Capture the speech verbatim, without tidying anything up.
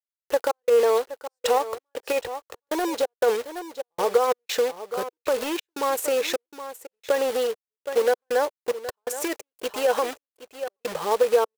प्रकारेण स्टाक मार्केट पतनं जातं आगामिषु कतिपयेषु मासेषु विपणिः पुनः न उत्थास्यति इति अहं भावयामि।